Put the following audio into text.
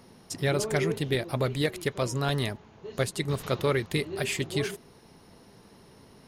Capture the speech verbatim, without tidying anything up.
Я расскажу тебе об объекте познания, постигнув который, ты ощутишь